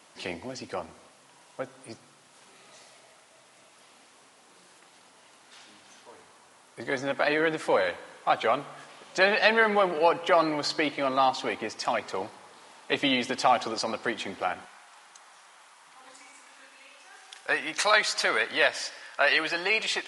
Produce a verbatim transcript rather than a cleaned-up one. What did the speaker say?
King, where's he gone? Where, he... He goes in the back. You're in the foyer. Hi, John. Do anyone remember what John was speaking on last week? His title, if you use the title that's on the preaching plan. Uh, close to it, yes. Uh, it was a leadership